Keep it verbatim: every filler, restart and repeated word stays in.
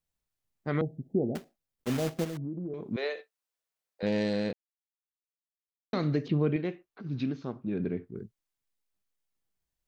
Hemen tutuyorlar. Ondan sonra geliyor ve eee andaki varile kılıcını saplıyor direkt böyle.